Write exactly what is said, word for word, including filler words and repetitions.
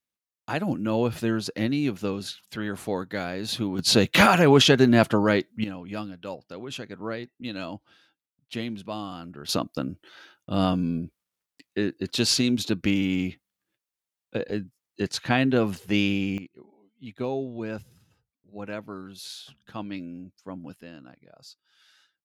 I don't know if there's any of those three or four guys who would say, "God, I wish I didn't have to write, you know, young adult. I wish I could write, you know, James Bond or something." Um, it it just seems to be i it it's kind of the you go with whatever's coming from within, I guess.